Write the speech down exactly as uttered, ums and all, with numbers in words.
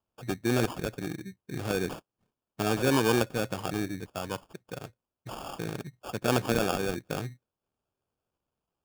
بتدينا الحاجات الهايلة. انا زي ما بقول لك فيها تحاليل بتاع ضغط بتاع، بتعمل حاجه للعيال بتاع